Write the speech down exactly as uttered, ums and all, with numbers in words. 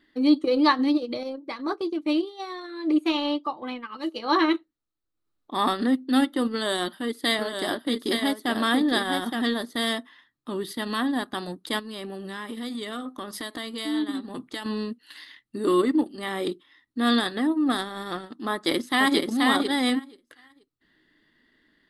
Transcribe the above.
Di chuyển gần thôi chị để giảm bớt cái chi phí, a, đi xe cộ này nọ các kiểu á ha? Ờ, nói nói chung là thuê xe ở chợ thì chị thấy xe máy là hay là xe ừ, xe máy là tầm một trăm ngàn một ngày hay gì á, còn xe tay ga là Ừm. một trăm rưỡi một ngày. Nên là nếu mà mà chạy xa Mà thì chạy cũng xa mệt thì á em.